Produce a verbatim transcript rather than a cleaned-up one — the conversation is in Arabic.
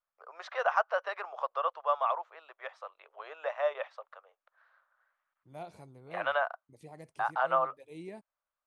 مش كده، حتى تاجر مخدراته بقى معروف ايه اللي بيحصل ليه وايه اللي هيحصل كمان. لا خلي يعني بالك، انا ده في حاجات كتير قوي انا مجاريه